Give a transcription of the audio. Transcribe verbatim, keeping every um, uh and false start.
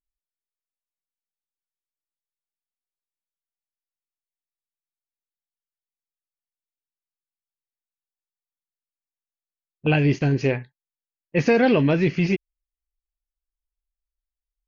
La distancia. Eso era lo más difícil.